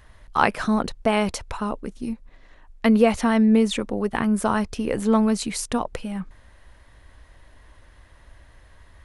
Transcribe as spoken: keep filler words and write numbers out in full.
I can't bear to part with you, and yet I am miserable with anxiety as long as you stop here.